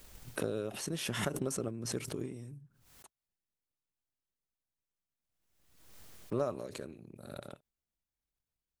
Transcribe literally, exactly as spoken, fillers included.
آه، حسين الشحات مثلا مسيرته ايه يعني؟ لا لا كان